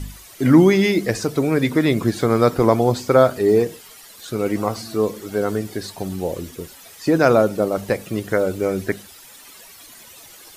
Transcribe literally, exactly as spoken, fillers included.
lui è stato uno di quelli in cui sono andato alla mostra e sono rimasto veramente sconvolto, sia dalla, dalla tecnica, dalla tec-